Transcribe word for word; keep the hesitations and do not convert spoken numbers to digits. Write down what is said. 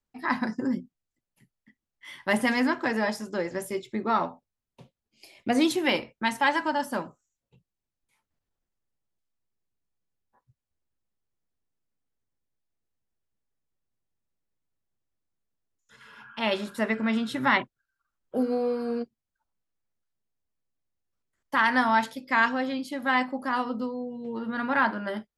Cara, vai ser a mesma coisa, eu acho, os dois. Vai ser, tipo, igual. Mas a gente vê. Mas faz a cotação. É, a gente precisa ver como a gente vai. O... Tá, não, acho que carro a gente vai com o carro do, do meu namorado, né?